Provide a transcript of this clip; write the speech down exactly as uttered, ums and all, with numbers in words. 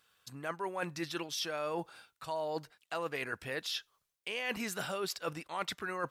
number one digital show called Elevator Pitch. And he's the host of the Entrepreneur